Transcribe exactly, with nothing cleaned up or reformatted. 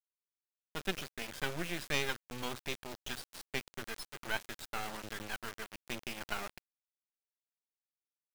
That's interesting. So would you say that most people just stick to this aggressive style and they're never really thinking about